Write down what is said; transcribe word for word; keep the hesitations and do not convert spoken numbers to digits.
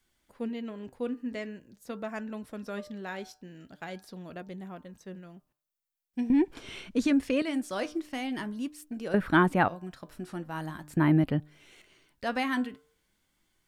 Kundinnen und Kunden denn zur Behandlung von solchen leichten Reizungen oder Bindehautentzündungen? Mhm. Ich empfehle in solchen Fällen am liebsten die Euphrasia-Augentropfen von Wale Arzneimittel. Dabei handelt